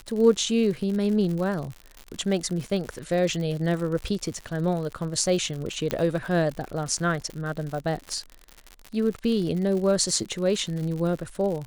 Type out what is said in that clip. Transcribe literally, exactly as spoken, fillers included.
Towards you he may mean well, which makes me think that Virginie had never repeated to Clement the conversation which she had overheard that last night at Madame Babette's. You would be in no worse a situation than you were before.